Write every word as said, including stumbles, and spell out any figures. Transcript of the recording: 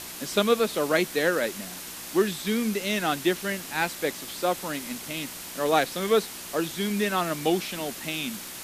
And some of us are right there right now. We're zoomed in on different aspects of suffering and pain in our lives. Some of us are zoomed in on emotional pain